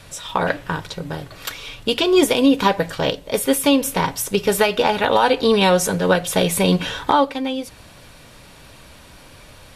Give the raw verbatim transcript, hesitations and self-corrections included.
It's hard after, but you can use any type of clay. It's the same steps, because I get a lot of emails on the website saying, oh, can I use